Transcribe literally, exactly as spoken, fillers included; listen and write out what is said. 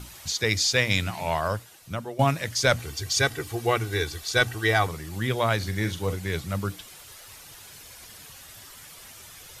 stay sane are, number one, acceptance. Accept it for what it is. Accept reality. Realize it is what it is. Number two,